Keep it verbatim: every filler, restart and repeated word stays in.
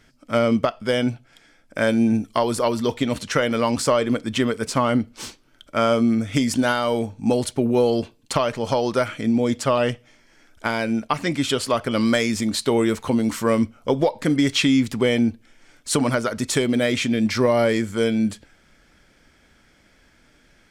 um, back then, and I was I was lucky enough to train alongside him at the gym at the time. Um, he's now multiple world title holder in Muay Thai, and I think it's just like an amazing story of coming from of what can be achieved when someone has that determination and drive, and